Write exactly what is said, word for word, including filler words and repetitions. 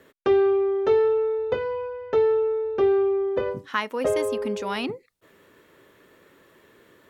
Hi, voices, you can join.